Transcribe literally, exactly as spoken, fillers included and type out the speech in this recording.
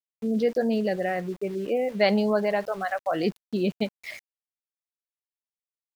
मुझे तो नहीं लग रहा है अभी के लिए, वेन्यू वगैरह तो हमारा कॉलेज ही है।